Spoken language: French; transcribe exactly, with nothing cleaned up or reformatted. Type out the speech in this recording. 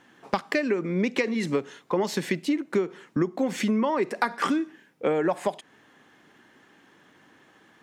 Par quel mécanisme, comment se fait-il que le confinement ait accru euh, leur fortune ?